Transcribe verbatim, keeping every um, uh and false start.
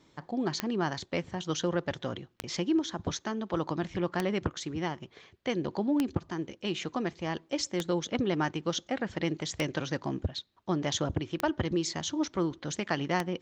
cunhas animadas pezas do seu repertorio. Seguimos apostando polo comercio local e de proximidade, tendo como un importante eixo comercial estes dous emblemáticos e referentes centros de compras, onde a súa principal premisa son os produtos de calidade